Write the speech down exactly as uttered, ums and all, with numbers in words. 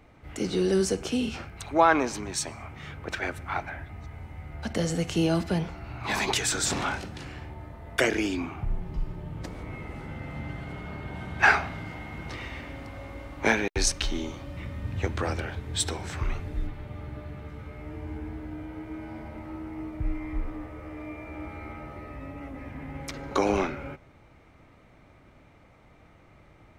Did you lose a key? One is missing, but we have others. What does the key open? You think you're so smart? Karim. Now, where is the key your brother stole from me? Go on.